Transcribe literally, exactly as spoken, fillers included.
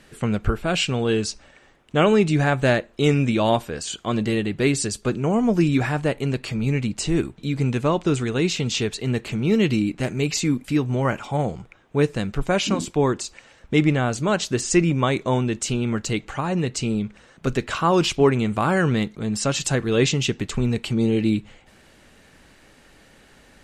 from the professional is not only do you have that in the office on a day-to-day basis, but normally you have that in the community too. You can develop those relationships in the community that makes you feel more at home with them. Professional mm-hmm. sports, maybe not as much. The city might own the team or take pride in the team, but the college sporting environment and such a tight relationship between the community